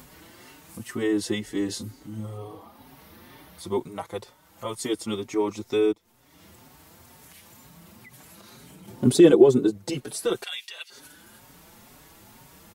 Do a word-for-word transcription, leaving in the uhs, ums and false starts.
Which way is he facing? Oh, it's about knackered. I would say it's another George the Third. I'm saying it wasn't as deep, it's still a canny depth.